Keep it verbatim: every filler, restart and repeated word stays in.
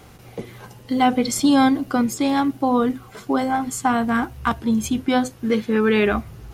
La versión con Sean Paul fue lanzada a principios de febrero.